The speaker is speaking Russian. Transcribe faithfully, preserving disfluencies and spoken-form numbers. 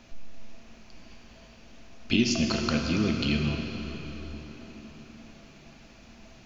Песня крокодила Гену.